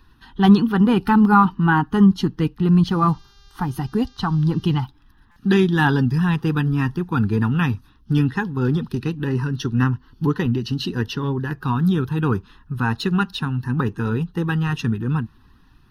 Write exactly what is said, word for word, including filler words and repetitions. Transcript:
là những vấn đề cam go mà tân Chủ tịch Liên minh châu Âu phải giải quyết trong nhiệm kỳ này. Đây là lần thứ hai Tây Ban Nha tiếp quản ghế nóng này, nhưng khác với nhiệm kỳ cách đây hơn chục năm, bối cảnh địa chính trị ở châu Âu đã có nhiều thay đổi và trước mắt trong tháng bảy tới, Tây Ban Nha chuẩn bị đối mặt